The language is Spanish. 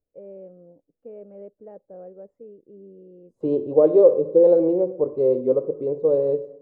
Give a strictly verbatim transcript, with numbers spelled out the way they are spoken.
em, que me dé plata o algo así. Y Sí, igual yo estoy en las mismas porque yo lo que pienso es